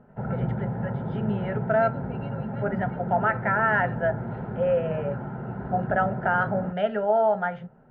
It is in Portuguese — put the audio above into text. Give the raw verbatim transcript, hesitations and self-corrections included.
Porque a gente precisa de dinheiro para, por exemplo, comprar uma casa, é, comprar um carro melhor, mais